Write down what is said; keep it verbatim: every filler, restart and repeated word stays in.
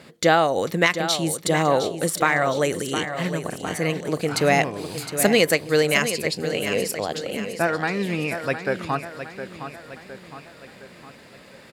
dough, the mac dough, and cheese dough cheese is viral dough lately. Is viral I don't know what it was. I didn't look into it. Look into something that's like really nasty or something really used, allegedly. That reminds me, like the con, like the con, like the con.